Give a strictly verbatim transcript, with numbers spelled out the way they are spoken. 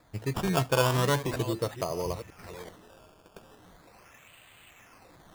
E che qui metteranno Rocky seduto a tavola.